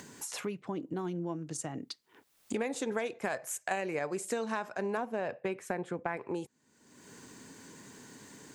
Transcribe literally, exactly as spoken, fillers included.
three point nine one percent. You mentioned rate cuts earlier. We still have another big central bank meeting